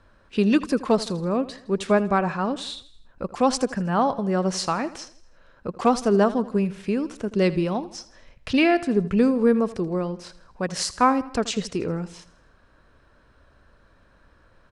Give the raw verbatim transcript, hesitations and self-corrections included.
He looked across the road, which ran by the house, across the canal on the other side, across the level green field that lay beyond, clear to the blue rim of the world, where the sky touches the earth.